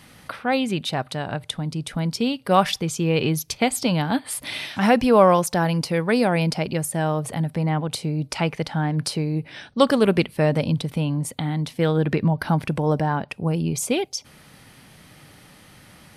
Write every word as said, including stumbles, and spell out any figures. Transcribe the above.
Crazy chapter of twenty twenty. Gosh, this year is testing us. I hope you are all starting to reorientate yourselves and have been able to take the time to look a little bit further into things and feel a little bit more comfortable about where you sit.